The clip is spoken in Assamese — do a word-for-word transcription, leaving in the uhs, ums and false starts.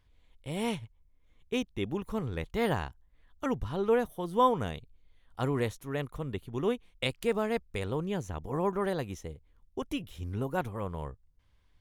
এহ! এই টেবুলখন লেতেৰা আৰু ভালদৰে সজোৱাও নাই আৰু ৰেষ্টুৰেণ্টখন দেখিবলৈ একেবাৰে পেলনীয়া জাবৰৰ দৰে লাগিছে, অতি ঘিণ লগা ধৰণৰ।